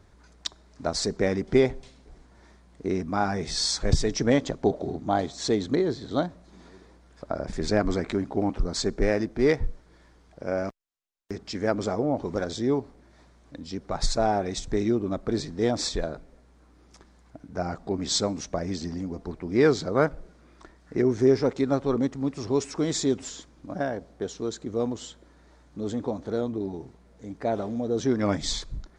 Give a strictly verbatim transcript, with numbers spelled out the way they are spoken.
da C P L P, e mais recentemente, há pouco mais de seis meses, né, fizemos aqui o encontro da C P L P, uh, tivemos a honra, o Brasil, de passar esse período na presidência da Comissão dos Países de Língua Portuguesa, né? Eu vejo aqui, naturalmente, muitos rostos conhecidos, não é? Pessoas que vamos nos encontrando em cada uma das reuniões.